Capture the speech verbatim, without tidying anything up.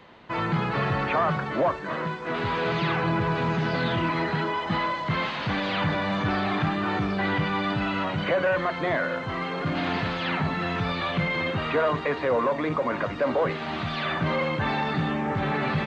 Chuck Wapner. Heather McNair. Gerald S. O'Loughlin como el Capitán Boyd.